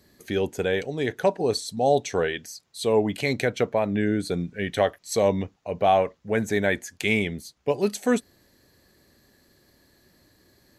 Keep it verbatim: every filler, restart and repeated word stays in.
Field today, only a couple of small trades, so we can catch up on news and you talk some about Wednesday night's games. But let's first